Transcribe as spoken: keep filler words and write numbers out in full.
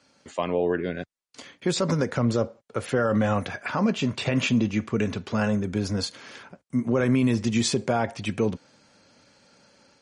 fun while we're doing it. Here's something that comes up a fair amount. How much intention did you put into planning the business? What I mean is, did you sit back? Did you build